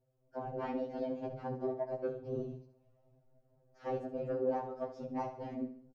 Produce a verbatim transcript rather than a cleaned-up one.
ตอนรายนี้ก็ยังเห็นทำตัวปกติดีใครจะไปรู้ล่ะว่าเขาคิดแบบนั้น